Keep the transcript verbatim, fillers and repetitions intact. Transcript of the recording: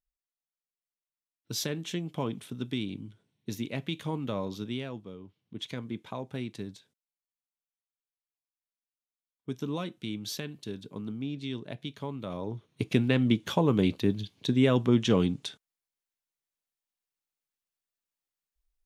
The centering point for the beam is the epicondyles of the elbow, which can be palpated. With the light beam centered on the medial epicondyle, it can then be collimated to the elbow joint.